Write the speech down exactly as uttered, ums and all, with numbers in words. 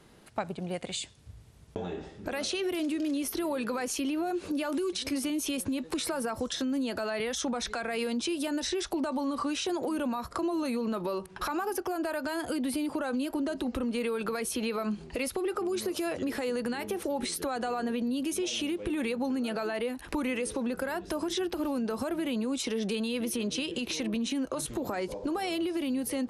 Пабедим летрищ. Рашей верендю министры Ольга Васильева ялды учительзен сесне пышла худшинны негаларе Шубашкар райончи янырши шкулда болных ищен уйрымах камыллы юлны был. Хамага закландараган ыйдузен хуравне кунда тупрымдери Ольга Васильева. Республика бушлыхе Михаил Игнатьев общество Адаланове нигисе щири пилюре болны негаларе. Пури республикара тохыр жертохрвындохыр вереню учреждение везенче икшербинчин оспухайт. Нумаенли вереню центр